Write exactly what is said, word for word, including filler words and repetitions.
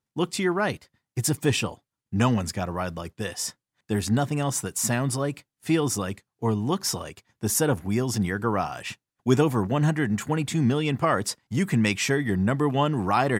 Look to your right. It's official. No one's got a ride like this. There's nothing else that sounds like, feels like, or looks like the set of wheels in your garage. With over one hundred twenty-two million parts, you can make sure your number one ride or